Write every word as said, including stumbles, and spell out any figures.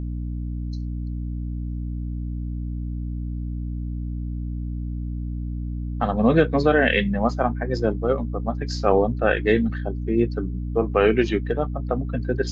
أنا من وجهة نظري إن مثلًا حاجة زي الbioinformatics، أو أنت جاي من خلفية اللي هو الbiology وكده، فأنت ممكن تدرس